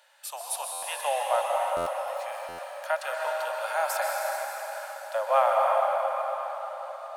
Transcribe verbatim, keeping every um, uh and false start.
สูงสุดที่โทรมาคุยคือค่าเทอมลูกเทอมละห้าแสนแต่ว่า